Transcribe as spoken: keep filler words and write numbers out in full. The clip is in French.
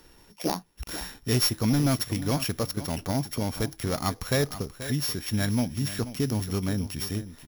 Et c'est quand même intriguant, je sais pas ce que tu en penses, toi en fait, qu'un prêtre puisse finalement bifurquer dans ce domaine, tu sais,